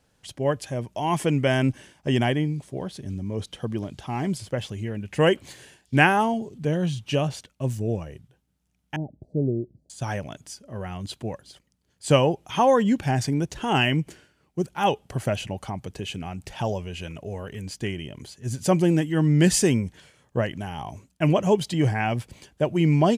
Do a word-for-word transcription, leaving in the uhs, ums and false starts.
Sports have often been a uniting force in the most turbulent times, especially here in Detroit. Now there's just a void, absolute silence around sports. So how are you passing the time without professional competition on television or in stadiums? Is it something that you're missing right now? And what hopes do you have that we might